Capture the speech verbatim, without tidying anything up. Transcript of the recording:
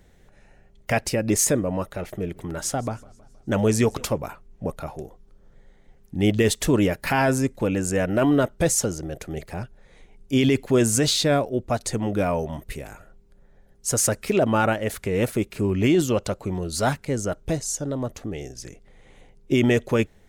kati ya Desemba mwaka elfu mbili kumi na saba na mwezi Oktoba mwaka huu. Ni desturi ya kazi kuelezea namna pesa zimetumika ili kuwezesha upate mgao mpya. Sasa kila mara F K F ikiulizwa takwimu zake za pesa na matumizi, imekuwa